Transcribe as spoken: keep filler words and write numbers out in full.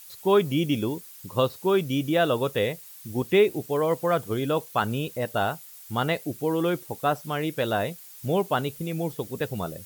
কৈ দি দিলোঁ ঘচকৈ দি দিয়া লগতে গোটেই ওপৰৰ পৰা ধৰি লওক পানী এটা মানে ওপৰলৈ ফ'কাছ মাৰি পেলাই মোৰ পানীখিনি মোৰ চকুতে সোমালে